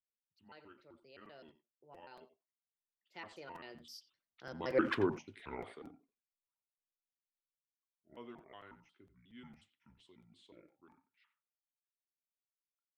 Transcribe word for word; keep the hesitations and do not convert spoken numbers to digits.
migrate towards the end of while taxions uh, migrate towards the coffin. Other lines could be used to slip the salt bridge.